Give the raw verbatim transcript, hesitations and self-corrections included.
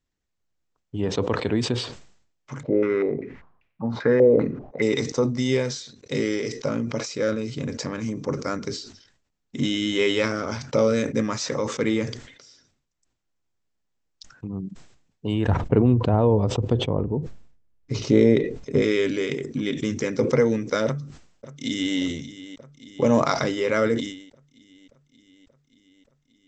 ¿Y eso por qué lo dices? Porque, no sé, eh, estos días eh, he estado en parciales y en exámenes importantes y ella ha estado de- demasiado fría. Mm. ¿Y le has preguntado o has sospechado algo? Es que eh, le, le- le intento preguntar y, bueno, a- ayer hablé